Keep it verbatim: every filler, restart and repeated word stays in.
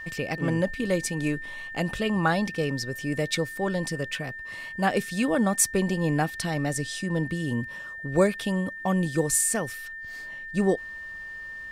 at mm. manipulating you and playing mind games with you that you'll fall into the trap. Now, if you are not spending enough time as a human being working on yourself, you will